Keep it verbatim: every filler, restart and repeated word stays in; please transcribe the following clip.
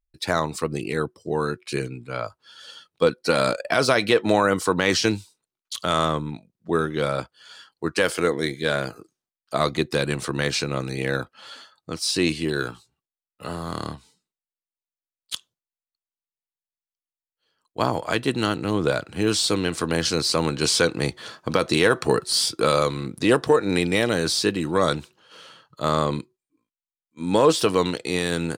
town from the airport. And uh, but uh, as I get more information, um, we're uh, we're definitely uh, I'll get that information on the air. Let's see here. Uh, wow, I did not know that. Here's some information that someone just sent me about the airports. Um, the airport in Nenana is city run. Um, most of them in